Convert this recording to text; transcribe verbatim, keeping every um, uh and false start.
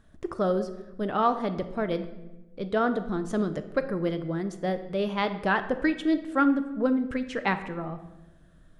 At the close, when all had departed, it dawned upon some of the quicker-witted ones that they had got the preachment from the woman preacher after all.